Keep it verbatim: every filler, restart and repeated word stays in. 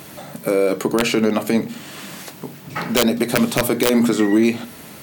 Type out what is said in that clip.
uh, progression, and I think then it became a tougher game because we